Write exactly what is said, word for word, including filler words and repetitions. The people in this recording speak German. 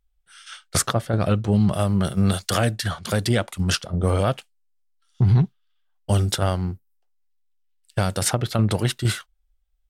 das Kraftwerk-Album ähm, in drei D abgemischt angehört. Mhm. Und ähm, ja, das habe ich dann so richtig